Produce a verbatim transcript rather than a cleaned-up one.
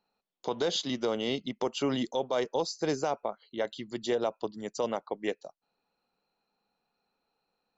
"Podeszli do niej i poczuli obaj ostry zapach, jaki wydziela podniecona kobieta."